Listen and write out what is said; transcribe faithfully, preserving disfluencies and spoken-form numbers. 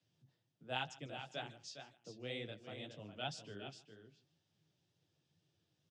that's going to affect the way that financial investors